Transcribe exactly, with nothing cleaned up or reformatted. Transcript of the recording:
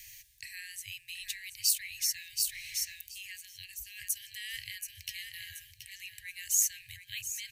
has a major industry, so he has a lot of thoughts on that and can uh, really bring us some enlightenment